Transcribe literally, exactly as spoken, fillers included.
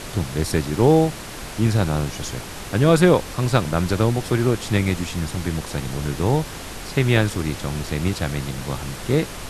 메시지로 인사 나눠주셨어요. 안녕하세요. 항상 남자다운 목소리로 진행해주시는 성빈 목사님, 오늘도 세미한 소리 정세미 자매님과 함께